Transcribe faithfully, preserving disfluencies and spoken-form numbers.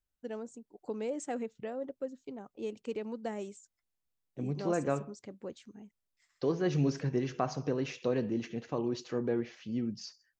drama assim, o começo, aí o refrão e depois o final. E ele queria mudar isso. É E, muito nossa, essa legal. música é boa demais. Todas as músicas deles passam pela história deles, que a gente falou, Strawberry Fields,